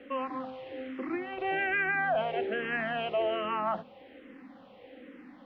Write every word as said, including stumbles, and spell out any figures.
Ridetela